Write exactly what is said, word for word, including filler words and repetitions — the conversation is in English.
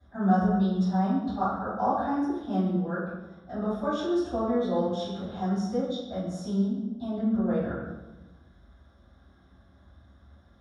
Her mother, meantime, taught her all kinds of handiwork, and before she was twelve years old she could hemstitch and seam and embroider.